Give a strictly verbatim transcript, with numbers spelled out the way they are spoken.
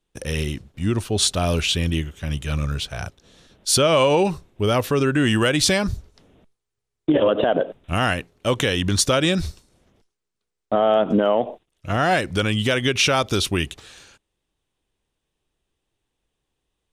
a beautiful, stylish San Diego County gun owner's hat. So, without further ado, you ready, Sam? Yeah, let's have it. All right. Okay, you been studying? Uh, no. All right, then you got a good shot this week.